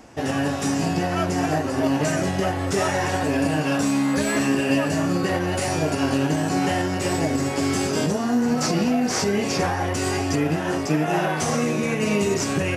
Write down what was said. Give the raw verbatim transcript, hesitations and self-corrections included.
One, two, six, five.